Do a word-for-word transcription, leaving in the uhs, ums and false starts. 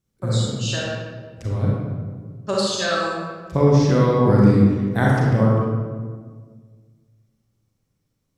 Post-show. The what? Post-show. Post-show or the after dark